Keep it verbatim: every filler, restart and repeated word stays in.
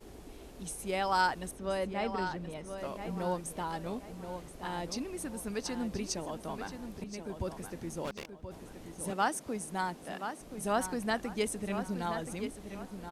i sjela na svoje najdraže mjesto u novom stanu. A, čini mi se da sam već jednom pričala o tome u nekoj podcast epizodi. Za vas koji znate, za vas koji znate gdje se trenutno nalazim,